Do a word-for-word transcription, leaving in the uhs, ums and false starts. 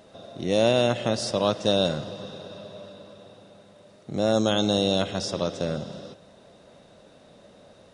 يا حسرة. ما معنى يا حسرة؟